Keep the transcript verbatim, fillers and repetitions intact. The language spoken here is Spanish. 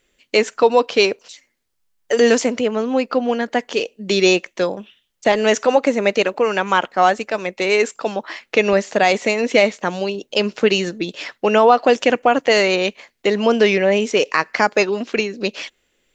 Es como que lo sentimos muy como un ataque directo. O sea, no es como que se metieron con una marca, básicamente es como que nuestra esencia está muy en frisbee. Uno va a cualquier parte de, del mundo y uno dice, acá pego un frisbee.